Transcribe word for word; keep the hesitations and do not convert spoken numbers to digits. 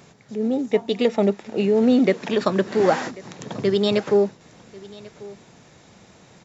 You mean the piglet from the you mean the piglet from the Pooh ah the Winnie and the Pooh